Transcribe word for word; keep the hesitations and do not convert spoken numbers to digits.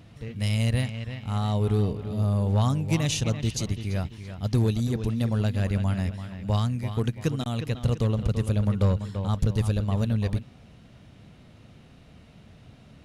നേരെ ആ ഒരു വാങ്കിനെ ശ്രദ്ധിച്ചിരിക്കുക. അത് വലിയ പുണ്യമുള്ള കാര്യമാണ്. വാങ്ക് കൊടുക്കുന്ന ആൾക്ക് എത്രത്തോളം പ്രതിഫലമുണ്ടോ ആ പ്രതിഫലം അവനും ലഭിക്കും.